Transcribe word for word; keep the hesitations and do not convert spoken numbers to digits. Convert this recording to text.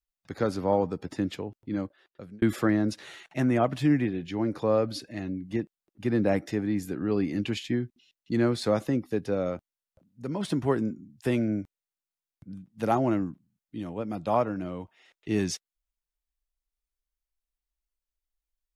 because of all of the potential, you know, of new friends and the opportunity to join clubs and get, get into activities that really interest you, you know? So I think that, uh, the most important thing that I want to, you know, let my daughter know is